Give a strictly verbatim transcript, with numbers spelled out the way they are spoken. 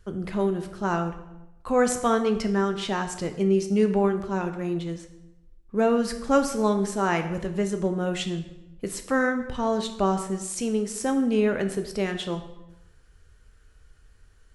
cone of cloud, corresponding to Mount Shasta in these newborn cloud ranges, rose close alongside with a visible motion, its firm, polished bosses seeming so near and substantial.